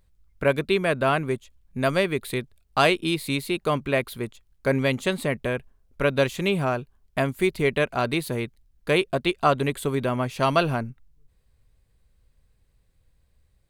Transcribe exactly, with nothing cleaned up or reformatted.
ਪ੍ਰਗਤੀ ਮੈਦਾਨ ਵਿੱਚ ਨਵੇਂ ਵਿਕਸਿਤ ਆਈ ਈ ਸੀ ਸੀ ਕੰਪਲੈਕਸ ਵਿੱਚ ਕਨਵੈਨਸ਼ਨ ਸੈਂਟਰ, ਪ੍ਰਦਰਸ਼ਨੀ ਹਾਲ, ਐਂਫੀਥਿਏਟਰ ਆਦਿ ਸਹਿਤ ਕਈ ਅਤਿ ਆਧੁਨਿਕ ਸੁਵਿਧਾਵਾਂ ਸ਼ਾਮਲ ਹਨ।